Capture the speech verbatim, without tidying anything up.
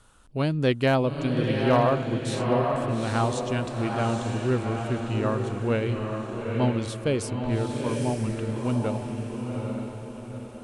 When they galloped into the yard, which sloped from the house gently down to the river fifty yards away, Mona's face appeared for a moment in the window.